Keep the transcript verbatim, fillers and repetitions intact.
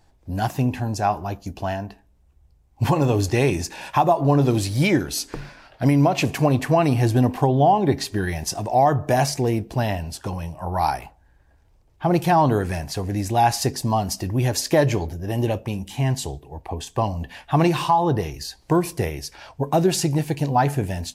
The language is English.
nothing turns out like you planned? One of those days. How about one of those years? I mean, much of twenty twenty has been a prolonged experience of our best laid plans going awry. How many calendar events over these last six months did we have scheduled that ended up being canceled or postponed? How many holidays, birthdays, or other significant life events